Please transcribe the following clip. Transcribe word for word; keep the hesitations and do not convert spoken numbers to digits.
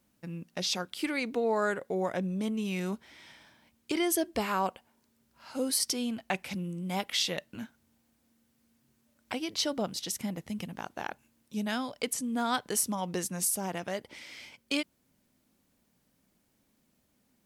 a charcuterie board or a menu. It is about hosting a connection. I get chill bumps just kind of thinking about that. You know, it's not the small business side of it. It